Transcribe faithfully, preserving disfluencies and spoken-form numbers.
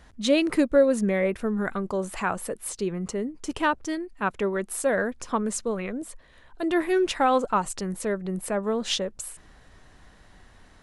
Jane Cooper was married from her uncle's house at Steventon to Captain, afterwards Sir, Thomas Williams, under whom Charles Austin served in several ships.